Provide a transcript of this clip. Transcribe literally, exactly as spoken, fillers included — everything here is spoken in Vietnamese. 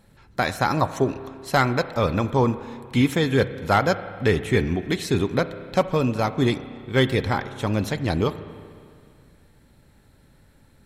Tại xã Ngọc Phụng sang đất ở nông thôn, ký phê duyệt giá đất để chuyển mục đích sử dụng đất thấp hơn giá quy định, gây thiệt hại cho ngân sách nhà nước.